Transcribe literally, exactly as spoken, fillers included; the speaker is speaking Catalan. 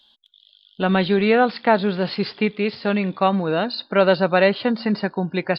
La majoria dels casos de cistitis són incòmodes, però desapareixen sense complicacions.